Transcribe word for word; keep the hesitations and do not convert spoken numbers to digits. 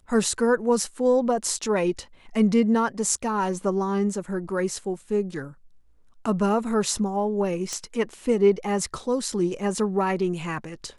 Her skirt was full but straight and did not disguise the lines of her graceful figure. Above her small waist it fitted as closely as a riding habit.